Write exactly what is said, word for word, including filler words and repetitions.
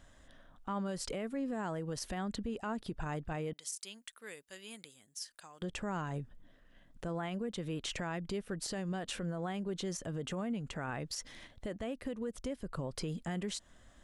Almost every valley was found to be occupied by a distinct group of Indians called a tribe. The language of each tribe differed so much from the languages of adjoining tribes that they could with difficulty understand.